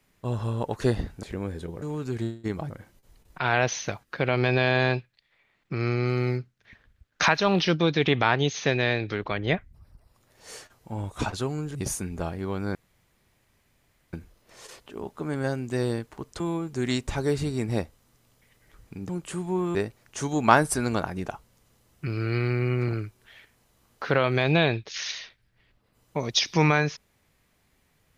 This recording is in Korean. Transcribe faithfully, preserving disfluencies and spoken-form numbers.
어허, 오케이. 질문해줘, 그럼. 배우들이 많아요. 알았어. 그러면은, 음, 가정주부들이 많이 쓰는 물건이야? 어, 가정주부 쓴다. 이거는 조금 애매한데, 보통들이 타겟이긴 해. 보통 주부, 네, 주부만 쓰는 건 아니다. 음, 그러면은, 어, 주부만